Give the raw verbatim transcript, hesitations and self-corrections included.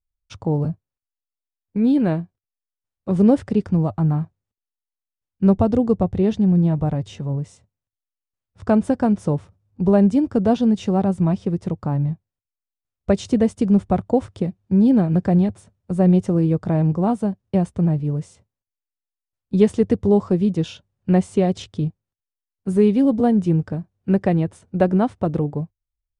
школы. «Нина!» — вновь крикнула она. Но подруга по-прежнему не оборачивалась. В конце концов, блондинка даже начала размахивать руками. Почти достигнув парковки, Нина, наконец, заметила ее краем глаза и остановилась. «Если ты плохо видишь, носи очки», — заявила блондинка, наконец, догнав подругу.